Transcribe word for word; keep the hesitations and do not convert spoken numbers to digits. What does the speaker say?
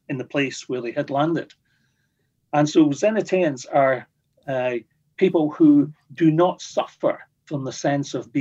in the place where they had landed. And so Zenitans are uh, people who do not suffer from the sense of being